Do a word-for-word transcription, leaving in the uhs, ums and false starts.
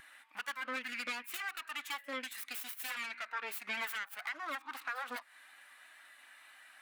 Вот это вот нейролибидиатива, которая часть лимбической системы, которая сигнализация, она у нас будет расположена